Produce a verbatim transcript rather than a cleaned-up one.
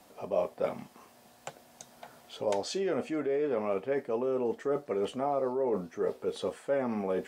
about them. So I'll see you in a few days. I'm going to take a little trip, but it's not a road trip. It's a family